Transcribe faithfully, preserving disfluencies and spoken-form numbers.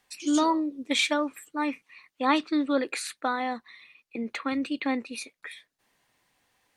long the shelf life, the items will expire in twenty twenty-six.